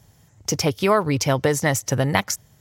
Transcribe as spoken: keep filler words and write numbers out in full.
to take your retail business to the next